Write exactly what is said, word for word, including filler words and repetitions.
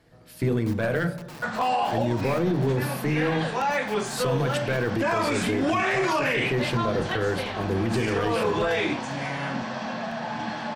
feeling better, and your body will feel so much better because of the detoxification that occurs and the regeneration.